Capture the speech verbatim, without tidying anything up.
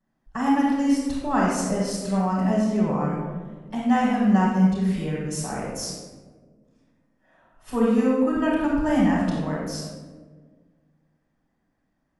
I am at least twice as strong as you are, and I have nothing to fear besides. For you could not complain afterwards.